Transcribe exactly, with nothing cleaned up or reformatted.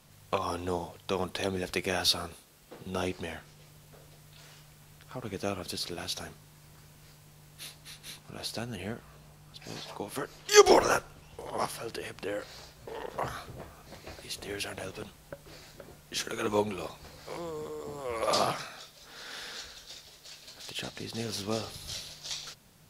Oh no, don't tell me I left the gas on. Nightmare. How do I get that off just the last time? Well, I stand in here. I suppose go for it. You bought that! Oh, I felt the hip there. Oh, these stairs aren't helping. You should have got a bungalow. Oh, I have to chop these nails as well.